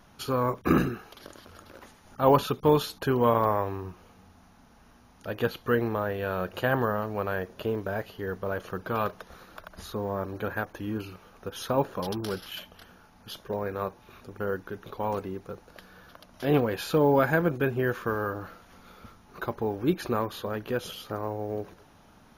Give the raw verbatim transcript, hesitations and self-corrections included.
So I was supposed to um I guess bring my uh, camera when I came back here, but I forgot, so I'm gonna have to use the cell phone, which is probably not a very good quality. But anyway, so I haven't been here for a couple of weeks now, so I guess I'll